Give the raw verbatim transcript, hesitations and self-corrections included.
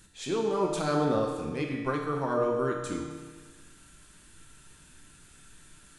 She'll know time enough and maybe break her heart over it too.